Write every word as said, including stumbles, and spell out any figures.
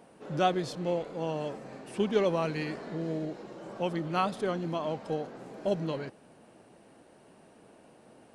Da bismo o, sudjelovali u ovim nastojanjima oko obnove